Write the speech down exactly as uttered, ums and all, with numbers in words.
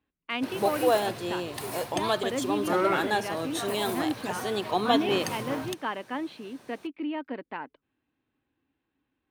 먹고 어än티बॉडीज 와야지. 애- असतात. या 엄마들이 परजीवी 지방차들 많아서 शरीरातील 중요한 거야. कणांच्या 갔으니까 अनेक 엄마들이 ॲलर्जी कारकांशी प्रतिक्रिया करतात.